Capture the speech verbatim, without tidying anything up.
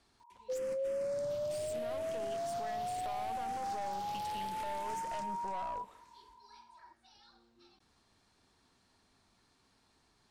Snow gates were installed on the road between Bowes and Blow.